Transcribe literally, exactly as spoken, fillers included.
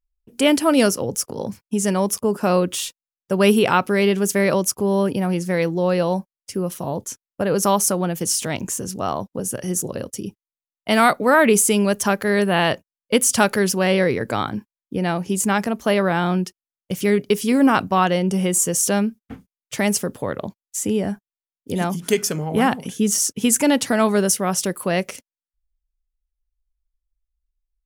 D'Antonio's old school. He's an old school coach. The way he operated was very old school. You know, he's very loyal to a fault, but it was also one of his strengths as well, was his loyalty. And our, we're already seeing with Tucker that it's Tucker's way or you're gone. You know, he's not going to play around. If you're if you're not bought into his system, transfer portal. See ya. You know, he, he kicks them all yeah, out. Yeah, he's he's going to turn over this roster quick.